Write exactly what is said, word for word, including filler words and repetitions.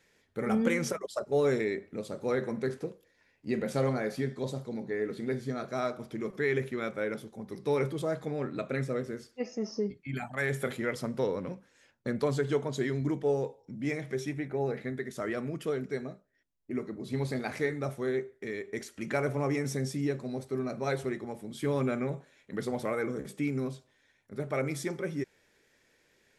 Pero la prensa lo sacó de, lo sacó de contexto y empezaron a decir cosas como que los ingleses iban acá a construir hoteles, que iban a traer a sus constructores. Tú sabes cómo la prensa a veces Sí, sí, y, sí. y las redes tergiversan todo, ¿no? Entonces yo conseguí un grupo bien específico de gente que sabía mucho del tema y lo que pusimos en la agenda fue eh, explicar de forma bien sencilla cómo esto era un advisory, cómo funciona, ¿no? Empezamos a hablar de los destinos. Entonces para mí siempre es